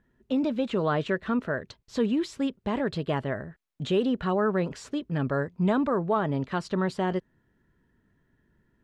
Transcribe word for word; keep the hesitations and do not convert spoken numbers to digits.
Individualize your comfort so you sleep better together. J D Power ranks Sleep Number number one in customer satisfaction.